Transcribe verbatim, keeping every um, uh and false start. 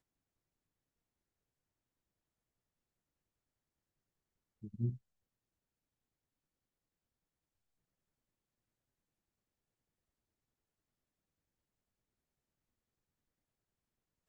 Hı hı.